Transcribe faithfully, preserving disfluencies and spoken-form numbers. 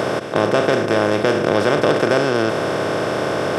اعتقد يعني كده، وزي ما انت قلت ده